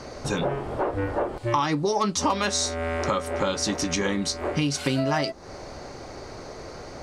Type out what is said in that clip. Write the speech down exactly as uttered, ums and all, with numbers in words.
I warned Thomas, puffed Percy to James. He's been late.